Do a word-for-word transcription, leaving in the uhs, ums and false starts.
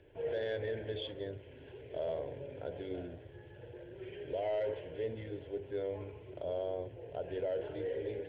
fan in Michigan. Um, I do large venues with them. Uh, I did Ars Listening